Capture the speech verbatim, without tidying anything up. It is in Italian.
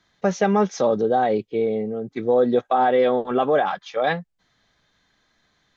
Passiamo al sodo, dai, che non ti voglio fare un lavoraccio, eh?